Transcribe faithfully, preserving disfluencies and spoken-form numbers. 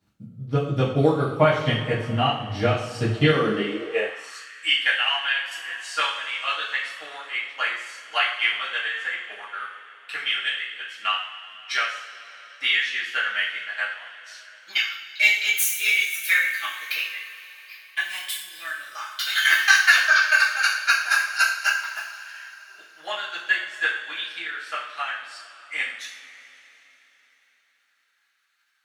the, the border question, it's not just security, it's economics, it's so many other things for a place like Yuma that is a border community. It's not just the issues that are making the headlines. No, it, it's, it is very complicated. I've had to learn a lot. One of the things that we hear sometimes in